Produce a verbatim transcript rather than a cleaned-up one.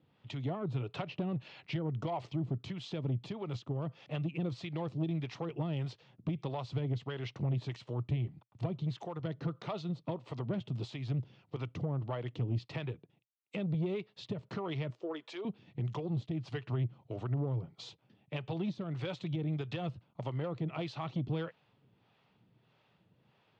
Two yards and a touchdown. Jared Goff threw for two seventy-two in a score, and the N F C North leading Detroit Lions beat the Las Vegas Raiders twenty-six fourteen. Vikings quarterback Kirk Cousins out for the rest of the season with a torn right Achilles tendon. N B A, Steph Curry had forty-two in Golden State's victory over New Orleans. And police are investigating the death of American ice hockey player